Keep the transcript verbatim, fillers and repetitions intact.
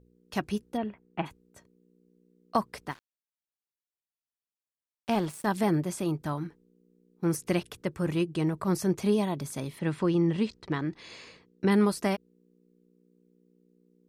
Kapitel ett. Okta. Elsa vände sig inte om. Hon sträckte på ryggen och koncentrerade sig för att få in rytmen, men måste